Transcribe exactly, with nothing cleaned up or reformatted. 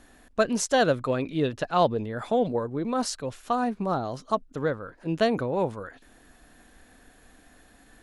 But instead of going either to Albany or homeward, we must go five miles up the river, and then go over it.